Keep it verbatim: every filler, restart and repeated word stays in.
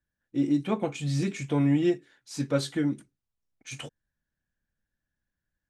Et et toi, quand tu disais que tu t'ennuyais, c'est parce que tu trou